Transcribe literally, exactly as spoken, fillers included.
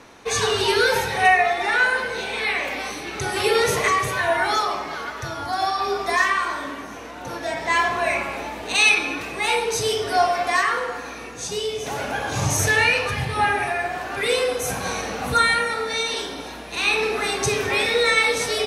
She used her long hair to use as a rope to go down to the tower. And when she go down, she searched for her prince far away. And when she realized she